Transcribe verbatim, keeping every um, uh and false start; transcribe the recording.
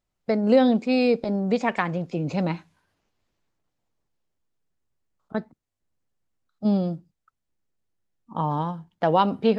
เป็นเรื่องที่เป็นวิชาการจริงๆใช่ไหมก็อืมอ๋อแต่ว่าพี่